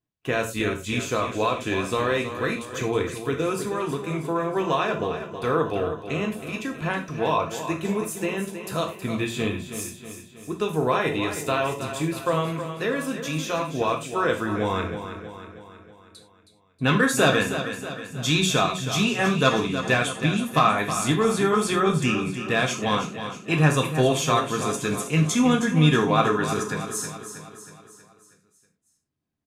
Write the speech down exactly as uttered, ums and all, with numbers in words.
Casio G-Shock watches are a great choice for those who are looking for a reliable, durable, and feature-packed watch that can withstand tough conditions. With a variety of styles to choose from, there is a G-Shock watch for everyone. Number seven. G-Shock G M W B five zero zero zero D one. It has a full shock resistance and two hundred meter water resistance.